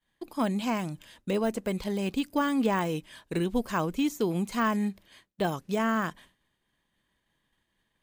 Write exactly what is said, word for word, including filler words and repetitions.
ทุกหนแห่งไม่ว่าจะเป็นทะเลที่กว้างใหญ่หรือภูเขาที่สูงชันดอกหญ้า